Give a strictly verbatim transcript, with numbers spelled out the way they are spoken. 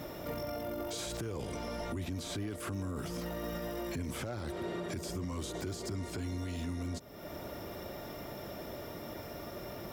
Still, we can see it from Earth. In fact, it's the most distant thing we humans